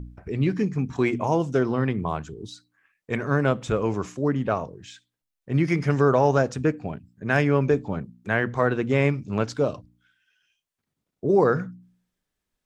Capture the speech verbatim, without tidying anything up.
and you can complete all of their learning modules and earn up to over forty dollars. And you can convert all that to Bitcoin. And now you own Bitcoin. Now you're part of the game, and let's go. Or